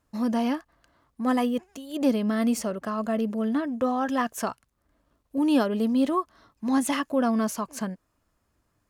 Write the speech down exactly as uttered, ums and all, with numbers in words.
महोदया, मलाई यति धेरै मानिसहरूका अगाडि बोल्न डर लाग्छ। उनीहरूले मेरो मजाक उडाउन सक्छन्।